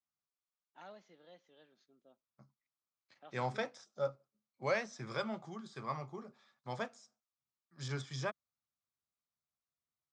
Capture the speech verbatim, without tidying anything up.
Ah ouais, c'est vrai, c'est vrai, je me souviens de ça. Alors Et c'est en cool? fait, heu ouais, c'est vraiment cool, c'est vraiment cool. Mais en fait, je suis ja